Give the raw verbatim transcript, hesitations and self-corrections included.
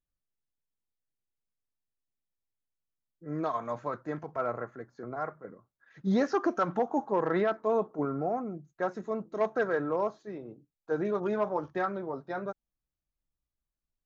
No, no fue tiempo para reflexionar, pero... Y eso que tampoco corría a todo pulmón, casi fue un trote veloz y te digo, iba volteando y volteando.